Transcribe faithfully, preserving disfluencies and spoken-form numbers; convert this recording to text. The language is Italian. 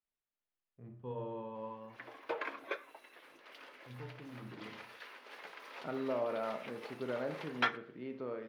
un po'... un po' più di... Allora, eh, sicuramente il mio preferito è